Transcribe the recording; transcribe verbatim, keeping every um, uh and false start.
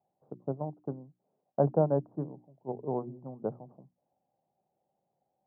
se présente comme une alternative au concours Eurovision de la chanson.